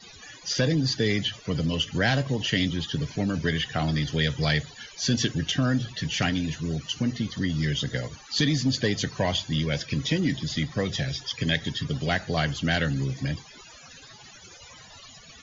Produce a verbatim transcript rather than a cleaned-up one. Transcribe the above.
setting the stage for the most radical changes to the former British colony's way of life since it returned to Chinese rule twenty-three years ago. Cities and states across the U S continued to see protests connected to the Black Lives Matter movement,